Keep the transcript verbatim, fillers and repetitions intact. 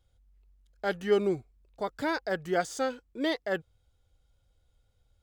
aduonu kɔka aduasa ne